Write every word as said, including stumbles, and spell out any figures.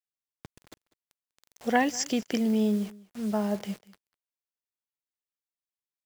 уральские пельмени бады